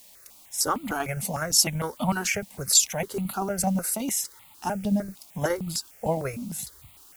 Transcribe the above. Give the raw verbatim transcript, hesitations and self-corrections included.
Some dragonflies signal ownership with striking colors on the face, abdomen, legs, or wings.